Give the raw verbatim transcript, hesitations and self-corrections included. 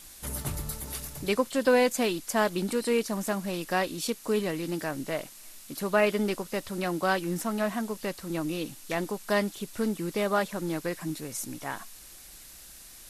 미국 주도의 제이 차 민주주의 정상회의가 이십구 일 열리는 가운데 조 바이든 미국 대통령과 윤석열 한국 대통령이 양국 간 깊은 유대와 협력을 강조했습니다.